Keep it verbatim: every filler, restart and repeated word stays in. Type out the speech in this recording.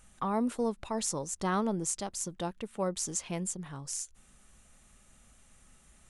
armful of parcels down on the steps of Doctor Forbes's handsome house.